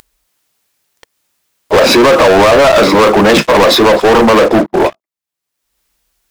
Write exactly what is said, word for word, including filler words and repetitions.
La seva teulada es reconeix per la seva forma de cúpula.